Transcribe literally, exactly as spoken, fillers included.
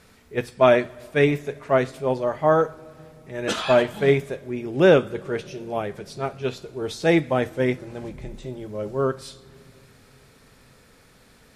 It's by faith that Christ fills our heart, and it's by faith that we live the Christian life. It's not just that we're saved by faith and then we continue by works.